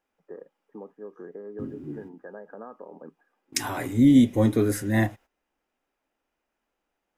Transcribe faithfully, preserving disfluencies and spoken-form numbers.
て気持ちよく営業できるんじゃないかなと思います。ああ、いいポイントですね。